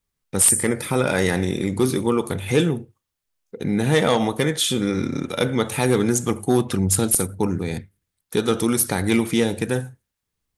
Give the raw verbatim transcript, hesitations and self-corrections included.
بس كانت حلقة يعني الجزء كله كان حلو. النهاية أو ما كانتش ال- أجمد حاجة بالنسبة لقوة المسلسل كله يعني. تقدر تقول استعجلوا فيها كده.